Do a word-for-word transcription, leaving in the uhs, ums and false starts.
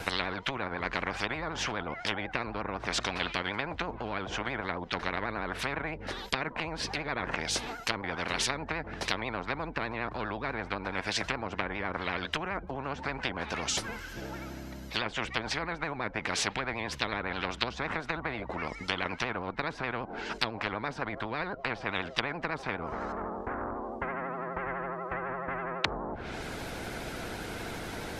la altura de la carrocería al suelo, evitando roces con el pavimento o al subir la autocaravana al ferry, parkings y garajes, cambio de rasante, caminos de montaña o lugares donde necesitemos variar la altura unos centímetros. Las suspensiones neumáticas se pueden instalar en los dos ejes del vehículo, delantero o trasero, aunque lo más habitual es en el tren trasero.